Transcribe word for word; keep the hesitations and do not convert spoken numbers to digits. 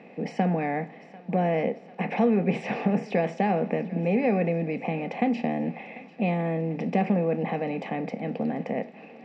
somewhere, but I probably would be so stressed out that maybe I wouldn't even be paying attention and definitely wouldn't have any time to implement it.